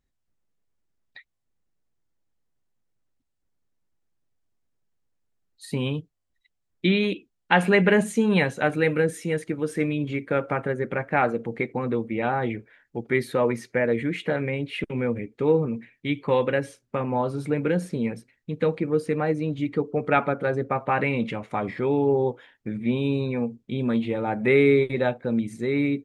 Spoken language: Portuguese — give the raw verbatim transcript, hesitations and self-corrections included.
Sim. E as lembrancinhas, as lembrancinhas que você me indica para trazer para casa, porque quando eu viajo, o pessoal espera justamente o meu retorno e cobra as famosas lembrancinhas. Então, o que você mais indica eu comprar para trazer para parente? Alfajor, vinho, imã de geladeira, camiseta.